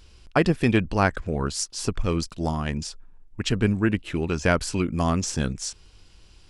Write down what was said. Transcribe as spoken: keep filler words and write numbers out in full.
I defended Blackmore's supposed lines, which have been ridiculed as absolute nonsense.